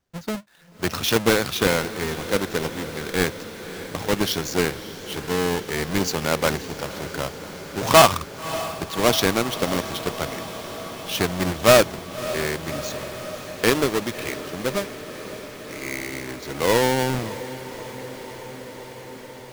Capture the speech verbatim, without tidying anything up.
בהתחשב באיך שמכבי תל אביב נראית בחודש הזה שבו מילסון היה באליפות אפריקה, הוכח בצורה שאינה משתמעת לשתי פנים שמלבד מילסון אין לרובי קין שום דבר. זה לא